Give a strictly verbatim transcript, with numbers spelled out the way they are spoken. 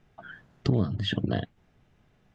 どうなんでしょうね。